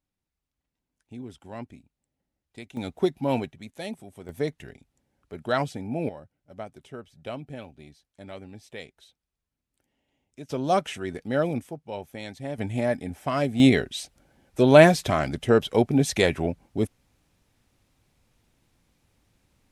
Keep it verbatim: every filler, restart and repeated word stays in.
He was grumpy, taking a quick moment to be thankful for the victory, but grousing more about the Terps' dumb penalties and other mistakes. It's a luxury that Maryland football fans haven't had in five years, the last time the Terps opened a schedule with